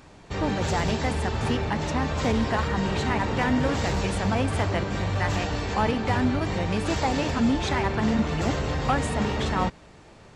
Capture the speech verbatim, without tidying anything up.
को बचाने का सबसे अच्छा तरीका हमेशा ऐप डाउनलोड करते समय सतर्क रहता है और एक डाउनलोड करने से पहले हमेशा ऐप अनुमतियों और समीक्षाओं